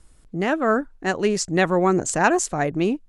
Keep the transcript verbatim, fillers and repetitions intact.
Never, at least never one that satisfied me.